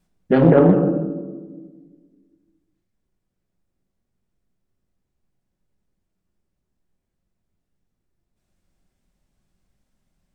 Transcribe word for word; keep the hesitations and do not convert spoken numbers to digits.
Đúng đúng.